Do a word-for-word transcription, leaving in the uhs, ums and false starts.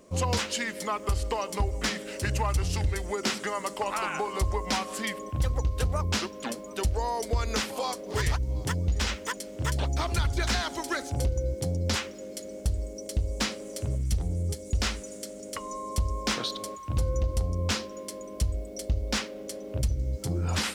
Told Chief not to start no beef. He tried to shoot me with his gun. I caught ah. the bullet with my teeth. The, the, the, the wrong one to fuck with. I'm not your average. Crystal.